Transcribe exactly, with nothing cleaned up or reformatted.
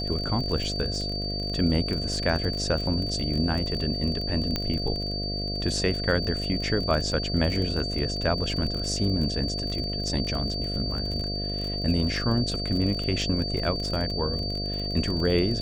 To accomplish this, to make of the scattered settlements a united and independent people, to safeguard their future by such measures as the establishment of a Seamen's Institute at Saint John's, Newfoundland, and the insurance of communication with the outside world, and to raise,